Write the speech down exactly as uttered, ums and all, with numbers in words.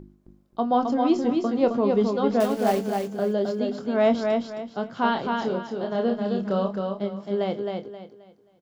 A motorist with only a provisional driving license allegedly crashed a car into another vehicle and fled.